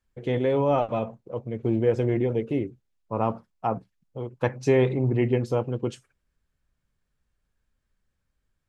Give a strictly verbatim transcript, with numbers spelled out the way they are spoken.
अकेले हो आप आप अपने कुछ भी ऐसे वीडियो देखी, और आप आप कच्चे इंग्रेडिएंट्स आपने कुछ